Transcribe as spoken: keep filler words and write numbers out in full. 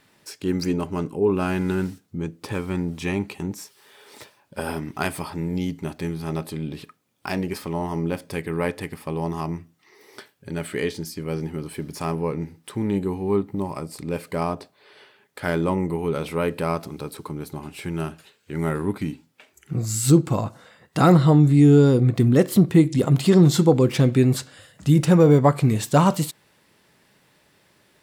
Jetzt geben wir nochmal einen O-Line mit Tevin Jenkins. Ähm, einfach ein Need, nachdem sie natürlich einiges verloren haben, Left Tackle, Right Tackle verloren haben. In der Free Agency, weil sie nicht mehr so viel bezahlen wollten. Tooney geholt noch als Left Guard. Kyle Long geholt als Right Guard. Und dazu kommt jetzt noch ein schöner, junger Rookie. Super. Dann haben wir mit dem letzten Pick die amtierenden Super Bowl Champions, die Tampa Bay Buccaneers. Da hat sich